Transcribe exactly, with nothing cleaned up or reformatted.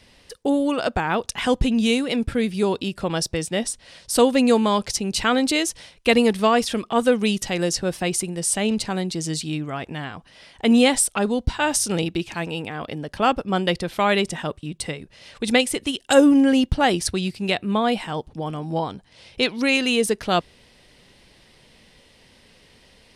all about helping you improve your e-commerce business, solving your marketing challenges, getting advice from other retailers who are facing the same challenges as you right now. And yes, I will personally be hanging out in the club Monday to Friday to help you too, which makes it the only place where you can get my help one-on-one. It really is a club